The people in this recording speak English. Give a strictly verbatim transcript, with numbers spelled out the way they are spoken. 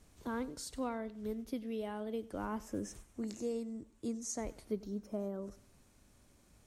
Thanks to our augmented reality glasses, we gain insight to the details.